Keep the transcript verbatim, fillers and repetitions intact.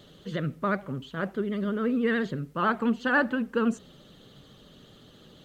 J'aime pas comme ça, tout une grenouille, j'aime pas comme ça, tout comme ça.